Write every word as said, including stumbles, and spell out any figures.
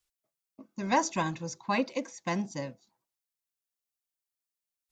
The restaurant was quite expensive.